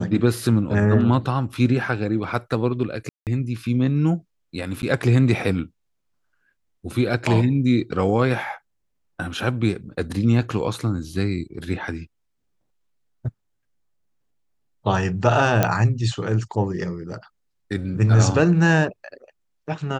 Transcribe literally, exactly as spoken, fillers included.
دي بس من قدام آه. مطعم فيه ريحة غريبة. حتى برضو الأكل الهندي فيه منه، يعني في أكل هندي حلو وفي أكل اه. هندي روايح. أنا مش عارف بي- قادرين ياكلوا أصلا إزاي الريحة دي. طيب بقى عندي سؤال قوي قوي بقى. إن بالنسبة آه لنا احنا